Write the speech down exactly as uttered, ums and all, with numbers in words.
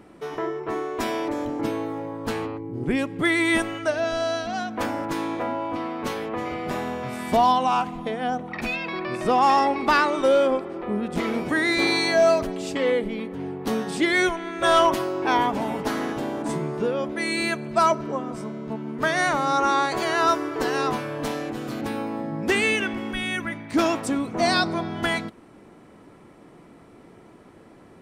Will be enough if all I had was all my love. Would you be okay? Would you know how to love me if I wasn't the man I am now? Need a miracle to ever make